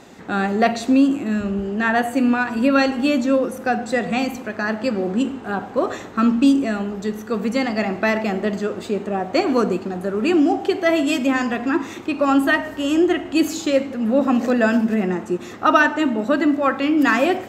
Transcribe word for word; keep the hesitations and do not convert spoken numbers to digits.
लक्ष्मी, नारसिम्हा, ये वाली ये जो स्कल्पचर हैं इस प्रकार के वो भी आपको हम्पी जिसको विजयनगर एम्पायर के अंदर जो क्षेत्र आते हैं वो देखना ज़रूरी है। मुख्यतः ये ध्यान रखना कि कौन सा केंद्र किस क्षेत्र वो हमको लर्न रहना चाहिए। अब आते हैं बहुत इंपॉर्टेंट नायक